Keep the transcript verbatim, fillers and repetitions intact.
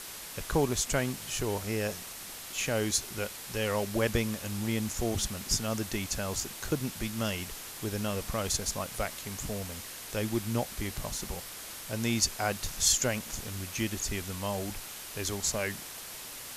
A cordless train saw here shows that there are webbing and reinforcements and other details that couldn't be made with another process like vacuum forming. They would not be possible, and these add to the strength and rigidity of the mould. There's also